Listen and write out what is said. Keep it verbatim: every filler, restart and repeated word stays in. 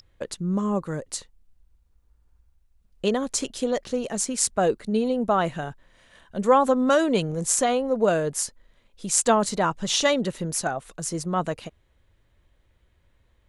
Margaret. Inarticulately as he spoke, kneeling by her, and rather moaning than saying the words, he started up, ashamed of himself, as his mother came.